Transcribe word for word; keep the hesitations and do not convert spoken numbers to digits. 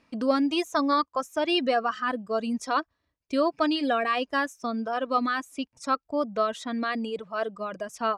प्रतिद्वन्द्वीसँग कसरी व्यवहार गरिन्छ त्यो पनि लडाइँका सन्दर्भमा शिक्षकको दर्शनमा निर्भर गर्दछ।